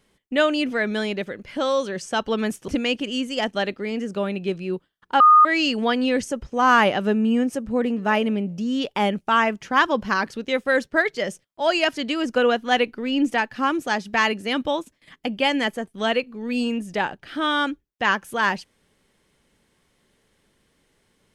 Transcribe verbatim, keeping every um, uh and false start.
No need for a million different pills or supplements. To make it easy, Athletic Greens is going to give you a free one-year supply of immune-supporting vitamin D and five travel packs with your first purchase. All you have to do is go to athleticgreens.com slash bad examples. Again, that's athleticgreens.com backslash